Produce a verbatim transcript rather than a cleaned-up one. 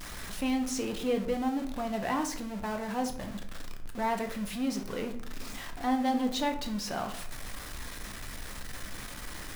fancied he had been on the point of asking about her husband, rather confusedly, and then had checked himself.